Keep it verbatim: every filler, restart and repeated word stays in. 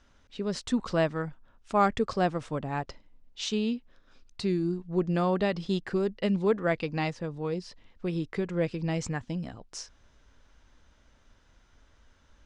She was too clever, far too clever for that. She, too, would know that he could and would recognize her voice, where he could recognize nothing else.